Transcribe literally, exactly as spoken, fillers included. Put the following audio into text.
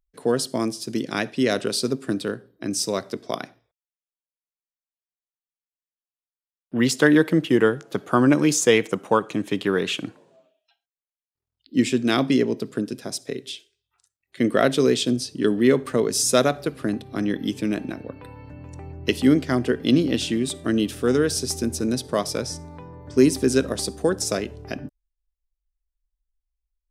corresponds to the I P address of the printer and select Apply. Restart your computer to permanently save the port configuration. You should now be able to print a test page. Congratulations, your Rio Pro is set up to print on your Ethernet network. If you encounter any issues or need further assistance in this process, please visit our support site at